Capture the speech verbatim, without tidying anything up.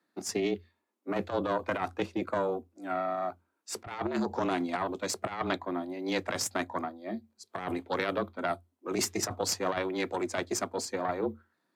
si metódou, teda technikou e, správneho konania, alebo to je správne konanie, nie trestné konanie, správny poriadok, teda listy sa posielajú, nie policajti sa posielajú.